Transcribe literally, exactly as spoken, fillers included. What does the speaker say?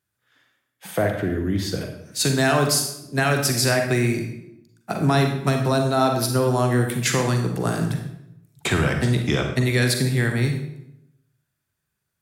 factory reset. So now it's now it's exactly my my blend knob is no longer controlling the blend. Correct. And you, yeah. And you guys can hear me.